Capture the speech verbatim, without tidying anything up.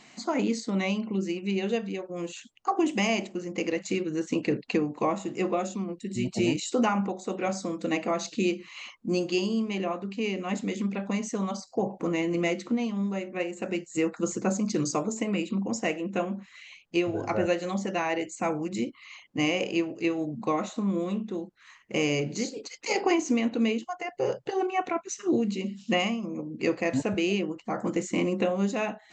Só isso, né? Inclusive, eu já vi alguns, alguns médicos integrativos, assim, que eu, que eu gosto, eu gosto muito de, de Uhum. estudar um pouco sobre o assunto, né? Que eu acho que ninguém melhor do que nós mesmos para conhecer o nosso corpo, né? Nem médico nenhum vai, vai saber dizer o que você está sentindo, só você mesmo consegue. Então, eu, apesar Verdade. de não ser da área de saúde, né, eu, eu gosto muito é, de, de ter conhecimento mesmo até pe- pela minha própria saúde, né? Eu, eu quero saber o que está acontecendo, então eu já